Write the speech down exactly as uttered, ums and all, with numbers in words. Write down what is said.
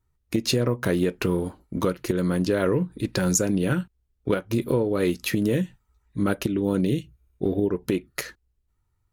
gicito ka ito got Kilimanjaro i Tanzania wek gi o wa i cwinye ma kilwongo ni Uhuru Peak.